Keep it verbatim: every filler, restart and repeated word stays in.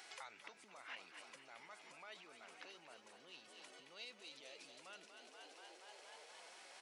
Antuk mahai namak mayo nang ke manunui nueve ya iman.